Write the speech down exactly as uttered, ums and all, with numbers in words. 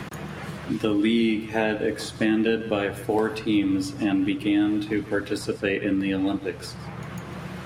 The league had expanded by four teams and began to participate in the Olympics.